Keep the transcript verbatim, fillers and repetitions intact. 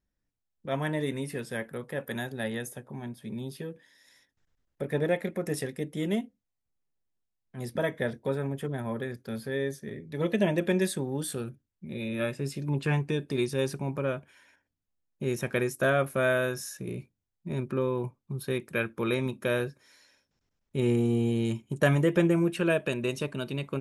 Vamos en el inicio, o sea, creo que apenas la I A está como en su inicio, porque es verdad que el potencial que tiene es para crear cosas mucho mejores, entonces eh, yo creo que también depende de su uso. Eh, a veces sí mucha gente utiliza eso como para eh, sacar estafas, eh, ejemplo, no sé, crear polémicas. Eh, y también depende mucho la dependencia que uno tiene